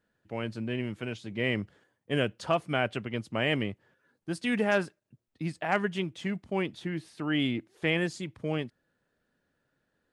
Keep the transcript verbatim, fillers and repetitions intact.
points and didn't even finish the game in a tough matchup against Miami. This dude has, he's averaging two point two three fantasy points